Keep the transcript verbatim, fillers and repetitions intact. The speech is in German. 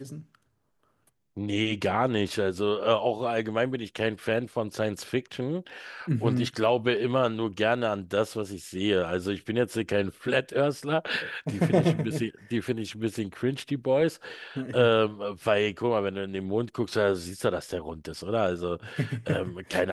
gewesen? Nee, gar nicht. Also äh, auch allgemein bin ich kein Fan von Science Fiction und ich Mhm. glaube immer nur gerne an das, was ich sehe. Also ich bin jetzt kein Flat Earthler, die finde ich ein bisschen, die finde ich ein bisschen cringe, die Boys. Ähm, weil, guck mal, wenn du in den Mond guckst, da siehst du, dass der rund ist, oder? Also ähm, keine